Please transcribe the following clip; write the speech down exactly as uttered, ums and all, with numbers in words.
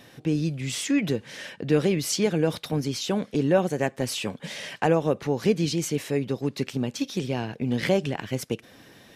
pays du Sud de réussir leur transition et leurs adaptations. Alors, pour rédiger ces feuilles de route climatiques, il y a une règle à respecter.